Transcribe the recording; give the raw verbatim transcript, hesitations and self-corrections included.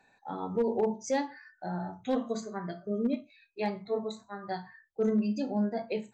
бұл опция тор қосылғанда көрінеді, яғни тор қосылғанда көрінгенде онда F